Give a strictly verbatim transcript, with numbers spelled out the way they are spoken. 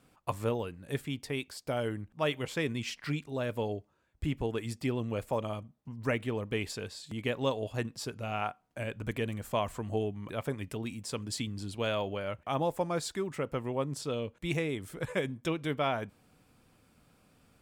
a villain, if he takes down, like we're saying, these street level people that he's dealing with on a regular basis. You get little hints at that at the beginning of Far From Home. I think they deleted some of the scenes as well where I'm off on my school trip, everyone, so behave and don't do bad.